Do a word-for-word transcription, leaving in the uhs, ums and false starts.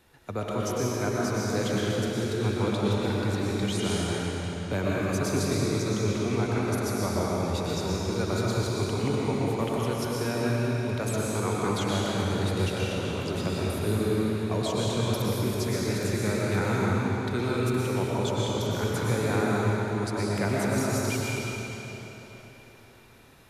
Aber trotzdem gab es ein gesellschaftliches Bild, man wollte nicht mehr antisemitisch sein. Beim Rassismus gegen Sinti und Roma gab es das überhaupt nicht. Also dieser Rassismus konnte ungebrochen fortgesetzt werden und das sieht man auch ganz stark in der Berichterstattung. Also ich habe im Film Ausschnitte aus den fünfziger, sechziger Jahren drin, es gibt aber auch Ausschnitte aus den achtziger Jahren, wo es ein ganz rassistisches